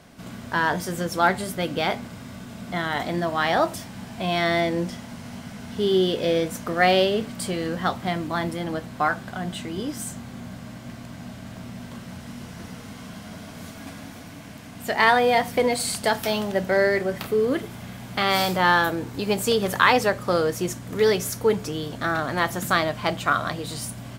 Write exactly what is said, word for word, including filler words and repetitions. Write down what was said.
Uh, this is as large as they get uh, in the wild, and he is gray to help him blend in with bark on trees. So Alia finished stuffing the bird with food, and um, you can see his eyes are closed. He's really squinty, um, and that's a sign of head trauma. He's just